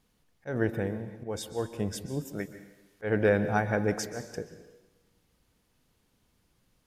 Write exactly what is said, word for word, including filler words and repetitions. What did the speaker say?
Everything was working smoothly, better than I had expected.